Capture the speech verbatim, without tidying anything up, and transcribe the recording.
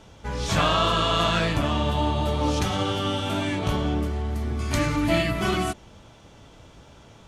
Shine on, shine on, beautiful.